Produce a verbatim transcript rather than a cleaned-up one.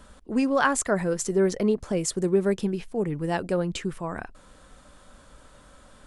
We will ask our host if there is any place where the river can be forded without going too far up.